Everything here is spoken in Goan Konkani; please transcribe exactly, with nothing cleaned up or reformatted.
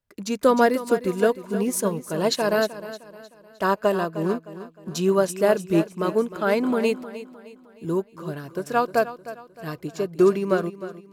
जितो मारीत सुटिल्लो खूनी संकला शारांत. ताका लागून जीव आसल्यार भीक मागून खायन म्हणीत लोक घरांतच रावतात रातीचे दडी मारून.